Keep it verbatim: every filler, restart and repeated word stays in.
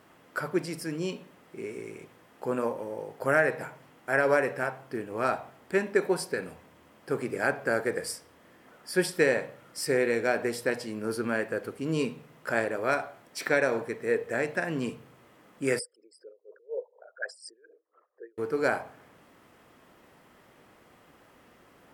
確実に、えー、この来られた現れたというのはペンテコステの時であったわけです。そして聖霊が弟子たちに臨まれた時に彼らは力を受けて大胆にイエス・キリストのことを証しするということが